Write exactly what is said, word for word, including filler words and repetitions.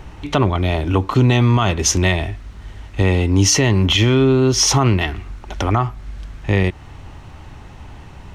行ったのがねろくねんまえですね、えー、にせんじゅうさんねんだったかな、えー